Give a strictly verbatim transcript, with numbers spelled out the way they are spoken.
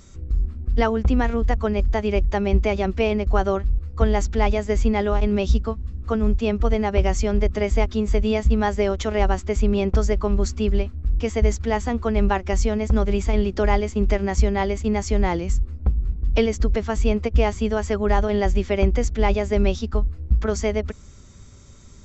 La última ruta conecta directamente a Yampé en Ecuador, con las playas de Sinaloa en México, con un tiempo de navegación de trece a quince días y más de ocho reabastecimientos de combustible, que se desplazan con embarcaciones nodriza en litorales internacionales y nacionales. El estupefaciente que ha sido asegurado en las diferentes playas de México, procede